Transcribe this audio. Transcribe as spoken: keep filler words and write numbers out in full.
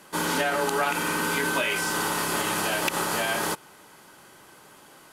That'll run your place. And, uh, uh,